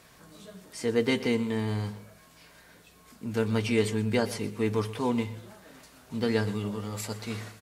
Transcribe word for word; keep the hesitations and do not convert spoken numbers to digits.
Se vedete in, in farmacia, in piazza, quei portoni, intagliatevi pure, l'ho fatti io.